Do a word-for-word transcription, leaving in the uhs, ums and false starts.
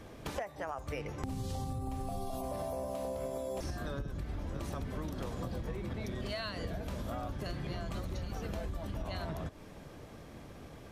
Sen cevap verin. Some fruit or yeah, yeah, no cheese. Yeah.